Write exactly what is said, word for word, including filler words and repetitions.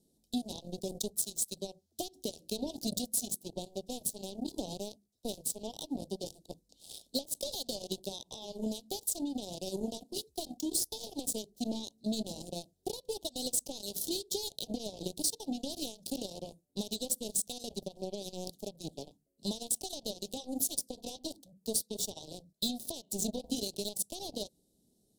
in ambito jazzistico, tant'è che molti jazzisti quando pensano al minore pensano al modo dorico. La scala dorica ha una terza minore, una quinta giusta e una settima minore, proprio come le scale frigie ed eolie, che sono minori anche loro, ma di queste scale ti parlerò in un'altra video. Ma la scala dorica ha un sesto grado tutto speciale. Infatti si può dire che la scala dorica